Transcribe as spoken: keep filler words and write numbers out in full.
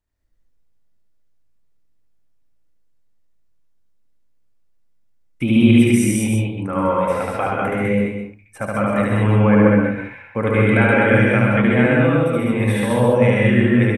Sí, sí, sí, no, esa parte, esa parte es muy buena, porque claro, ellos están peleando y en eso él